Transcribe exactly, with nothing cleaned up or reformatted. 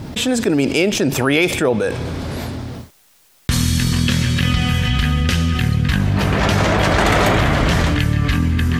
Is going to be an inch and three eighths drill bit.